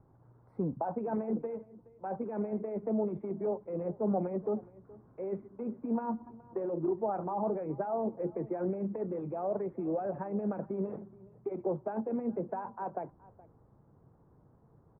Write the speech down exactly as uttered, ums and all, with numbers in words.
Sí. Básicamente, básicamente este municipio en estos momentos es víctima de los grupos armados organizados, especialmente del Delgado Residual Jaime Martínez, que constantemente está atacando